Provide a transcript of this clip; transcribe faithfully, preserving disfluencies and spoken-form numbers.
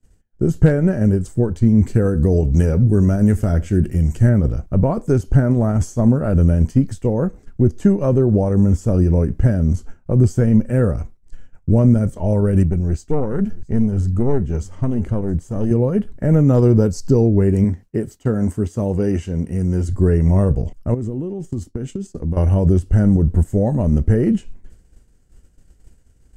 This pen and its fourteen karat gold nib were manufactured in Canada. I bought this pen last summer at an antique store with two other Waterman Celluloid pens of the same era. One that's already been restored in this gorgeous honey-colored celluloid, and another that's still waiting its turn for salvation in this gray marble. I was a little suspicious about how this pen would perform on the page,